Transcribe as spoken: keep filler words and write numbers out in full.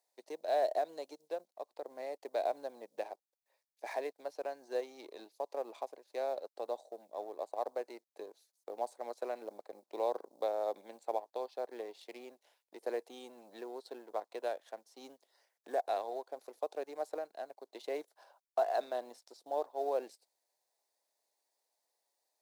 بتبقى آمنة جدًا أكتر ما هي تبقى آمنة من الدهب، في حالة مثلًا زي الفترة اللي حصلت فيها التضخُّم أو الأسعار بدأت في مصر مثلًا لمّا كان الدولار بقى من سبعتاشر لعشرين لتلاتين ل وصل بعد كده خمسين. لأ، هو كان في الفترة دي مثلًا أنا كنت شايف أأمن استثمار هو الاست